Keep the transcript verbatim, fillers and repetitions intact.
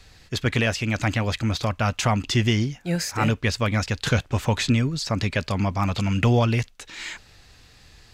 Det spekuleras kring att han kanske kommer starta Trump T V. Han uppges vara ganska trött på Fox News. Han tycker att de har behandlat honom dåligt.